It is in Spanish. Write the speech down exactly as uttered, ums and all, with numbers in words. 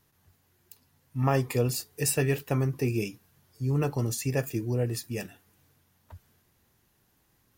Michaels es abiertamente gay y una conocida figura lesbiana.